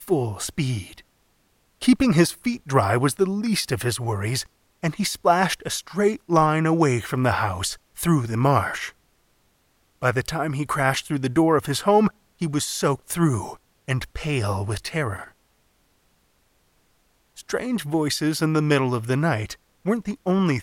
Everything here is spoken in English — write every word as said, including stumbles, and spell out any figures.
full speed. Keeping his feet dry was the least of his worries, and he splashed a straight line away from the house through the marsh. By the time he crashed through the door of his home, he was soaked through and pale with terror. Strange voices in the middle of the night weren't the only